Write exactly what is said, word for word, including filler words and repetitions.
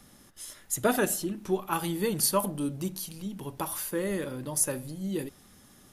C'est pas facile pour arriver à une sorte de, d'équilibre parfait euh, dans sa vie. Avec...